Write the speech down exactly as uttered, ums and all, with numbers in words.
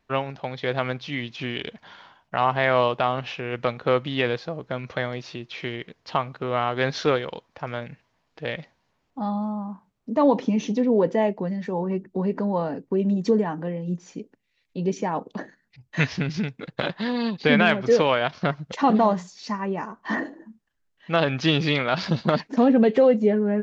中同学他们聚一聚，然后还有当时本科毕业的时候跟朋友一起去唱歌啊，跟舍友他们，对。哦，但我平时就是我在国内的时候，我会我会跟我闺蜜就两个人一起一个下午，对，那也是那种就不错呀，唱到沙哑，那很尽兴了。从什么周杰伦